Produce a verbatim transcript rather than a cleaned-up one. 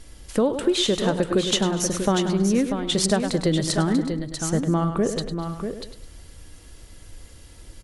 "Thought we should have a good chance of finding you just after dinner time," said Margaret.